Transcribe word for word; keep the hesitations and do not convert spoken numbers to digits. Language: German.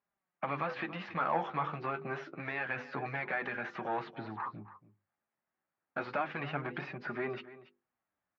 Aber was wir diesmal auch machen sollten, ist mehr Restaurant, mehr geile Restaurants besuchen. Also da finde ich, haben wir ein bisschen zu wenig